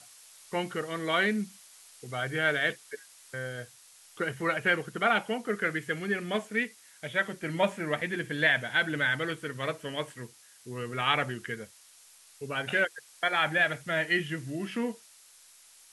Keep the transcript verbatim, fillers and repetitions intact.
كونكر اونلاين، وبعديها لعبت آه، في وقتها كنت بلعب كونكر كانوا بيسموني المصري عشان كنت المصري الوحيد اللي في اللعبه قبل ما يعملوا سيرفرات في مصر وبالعربي وكده. وبعد كده كنت بلعب لعبه اسمها ايج اوف ووشو،